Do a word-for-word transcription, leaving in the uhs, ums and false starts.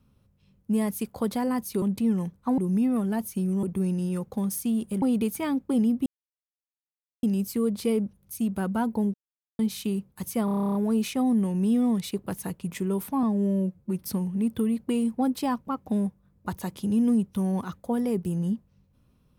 ni a ti kọjá láti ọ̀randíran àwọn ẹlòmíràn láti ìran ọ̀dọ̀ ènìyàn kan sí ẹlòmíràn. Àwọn èdè tí a ń pè ní Bìní tí ó jẹ́ ti bàbá gangan ń ṣe àti àwọn iṣẹ́ ọnà mìíràn ṣe pàtàkì jùlọ fún àwọn òpìtàn nítorí pé wọ́n jẹ́ apá kan pàtàkì nínú ìtàn àkọọ́lẹ̀ Bìní.